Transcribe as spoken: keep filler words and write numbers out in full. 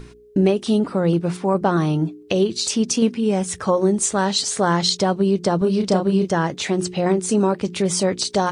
Make inquiry before buying. H T T P S colon slash slash w w w dot transparency market research dot